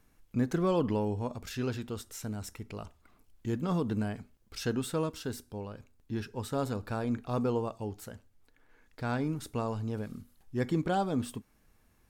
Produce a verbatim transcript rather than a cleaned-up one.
Netrvalo dlouho a příležitost se naskytla. Jednoho dne předusela přes pole, jež osázel Káin Ábelova ovce. Káin vzplál hněvem. Jakým právem vstup...